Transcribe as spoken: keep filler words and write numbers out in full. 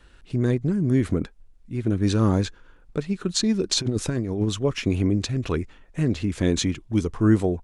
He made no movement, even of his eyes, but he could see that Sir Nathaniel was watching him intently, and, he fancied, with approval.